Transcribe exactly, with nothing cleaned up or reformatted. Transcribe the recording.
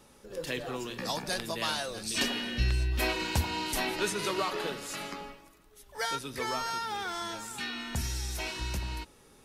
Tape rolling. Out ten for miles. This is the Rockers. This is the Rockers.